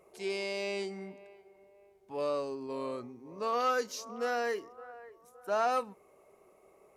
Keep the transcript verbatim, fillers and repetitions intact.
Тень полуночной став